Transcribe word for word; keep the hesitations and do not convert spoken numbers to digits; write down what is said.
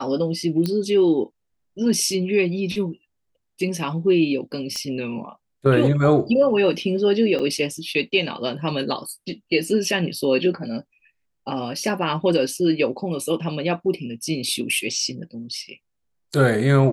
好的东西不是就日新月异，就经常会有更新的嘛。对，就因为我因为我有听说，就有一些是学电脑的，他们老师就也是像你说的，就可能呃下班或者是有空的时候，他们要不停的进修学新的东西。对，因为